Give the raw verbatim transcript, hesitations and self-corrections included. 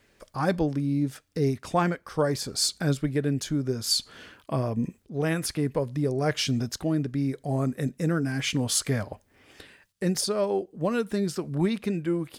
I believe, a climate crisis as we get into this um, landscape of the election that's going to be on an international scale. And so one of the things that we can do